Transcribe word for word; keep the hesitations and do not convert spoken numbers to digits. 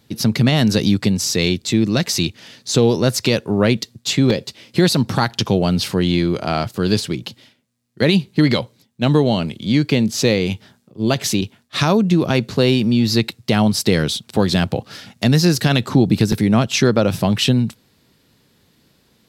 some commands that you can say to Lexi. So let's get right to it. Here are some practical ones for you uh, for this week. Ready? Here we go. Number one, you can say, Lexi, how do I play music downstairs, for example? And this is kind of cool because if you're not sure about a function